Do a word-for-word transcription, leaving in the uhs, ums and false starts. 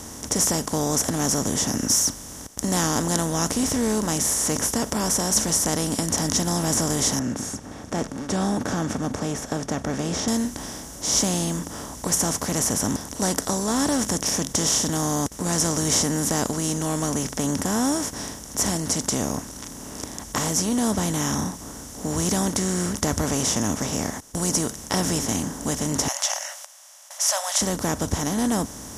to set goals and resolutions. Now, I'm going to walk you through my six-step process for setting intentional resolutions that don't come from a place of deprivation, shame, or self-criticism, like a lot of the traditional resolutions that we normally think of tend to do. As you know by now, we don't do deprivation over here. We do everything with intention. So I want you to grab a pen and a notebook